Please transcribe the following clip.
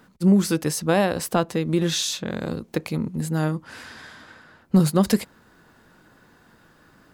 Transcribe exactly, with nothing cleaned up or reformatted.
змусити себе стати більш таким, не знаю, ну, знов-таки,